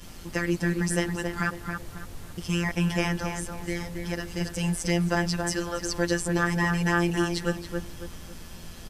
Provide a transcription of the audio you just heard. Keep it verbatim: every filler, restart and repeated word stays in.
thirty-three percent with prop. Hair and candles. Then get a fifteen stem bunch of tulips for just nine ninety-nine each with